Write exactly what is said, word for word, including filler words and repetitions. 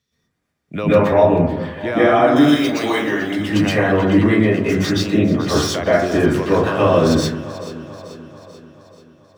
No No problem. problem. Yeah, Yeah, I I really really enjoy enjoy your your YouTube YouTube channel. channel. You You bring bring an an interesting interesting perspective perspective because because